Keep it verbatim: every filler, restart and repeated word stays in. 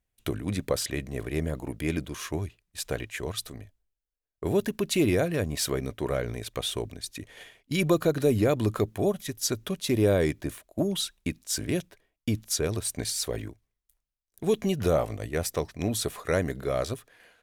то люди последнее время огрубели душой и стали черствыми. Вот и потеряли они свои натуральные способности, ибо когда яблоко портится, то теряет и вкус, и цвет, и целостность свою. Вот недавно я столкнулся в храме газов